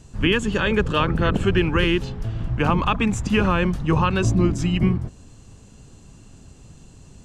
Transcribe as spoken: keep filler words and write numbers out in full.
Wer sich eingetragen hat für den Raid, wir haben Ab ins Tierheim Johannes null sieben.